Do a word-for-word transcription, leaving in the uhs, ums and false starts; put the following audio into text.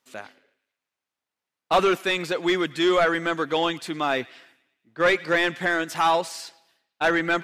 that. Other things that we would do, I remember going to my great-grandparents' house. I remember